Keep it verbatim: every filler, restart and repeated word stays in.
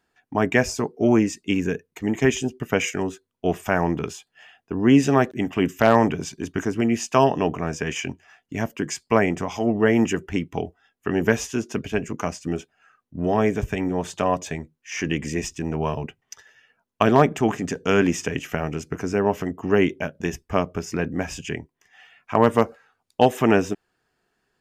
My guests are always either communications professionals or founders. The reason I include founders is because when you start an organization, you have to explain to a whole range of people, from investors to potential customers, why the thing you're starting should exist in the world. I like talking to early stage founders because they're often great at this purpose-led messaging. However, often as